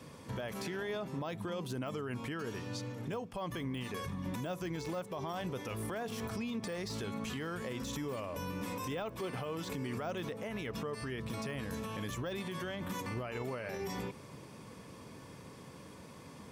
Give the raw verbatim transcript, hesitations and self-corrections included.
Bacteria, microbes, and other impurities. No pumping needed. Nothing is left behind but the fresh, clean taste of pure H two O. The output hose can be routed to any appropriate container and is ready to drink right away.